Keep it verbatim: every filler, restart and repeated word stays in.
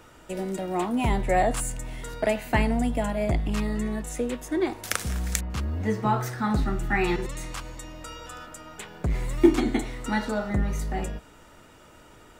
Gave him the wrong address, but I finally got it, and let's see what's in it. This box comes from France. Much love and respect.